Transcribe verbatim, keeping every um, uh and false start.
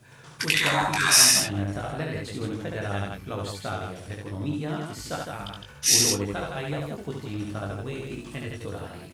U x-kampanja tal-elezzjoni federali fl-Awstralja fl-ekonomija, is-saħħa u l-għoli tal-ħajja fuq quddiem tal-ewwieqi elettorali.